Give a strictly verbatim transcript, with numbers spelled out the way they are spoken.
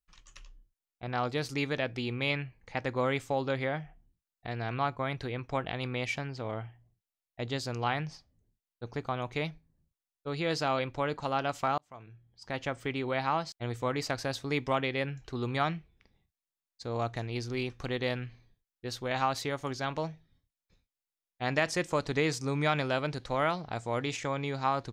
And I'll just leave it at the main category folder here. And I'm not going to import animations or edges and lines. So click on OK. So here's our imported Collada file from SketchUp three D Warehouse. And we've already successfully brought it in to Lumion. So I can easily put it in this warehouse here, for example. And that's it for today's Lumion eleven tutorial. I've already shown you how to